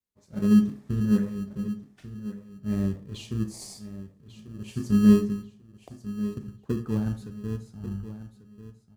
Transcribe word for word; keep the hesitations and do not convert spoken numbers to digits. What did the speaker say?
Authentic Authentic and it shoots, and it shoots, it shoots amazing. It shoots amazing. Quick glance at this. Quick glance at this.